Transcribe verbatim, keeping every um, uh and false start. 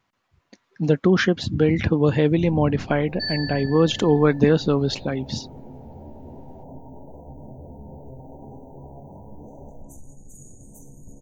The two ships built were heavily modified and diverged over their service lives.